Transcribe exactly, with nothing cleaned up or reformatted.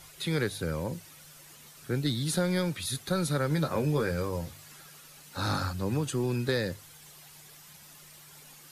팅을 했어요. 그런데 이상형 비슷한 사람이 나온 거예요. 아, 너무 좋은데